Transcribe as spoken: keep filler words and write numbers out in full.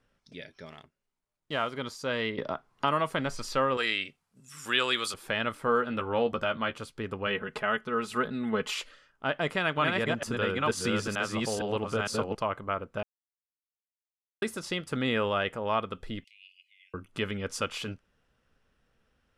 yeah, going on. Yeah, I was gonna say uh, I don't know if I necessarily really was a fan of her in the role, but that might just be the way her character is written, which I, I kind of want to get into the, the, the season as a whole a little bit, so we'll talk about it then. At least it seemed to me like a lot of the people were giving it such